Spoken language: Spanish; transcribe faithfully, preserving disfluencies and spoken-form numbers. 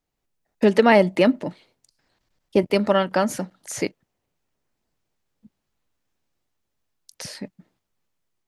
Pero el tema es el tiempo, y el tiempo no alcanza. Sí, sí.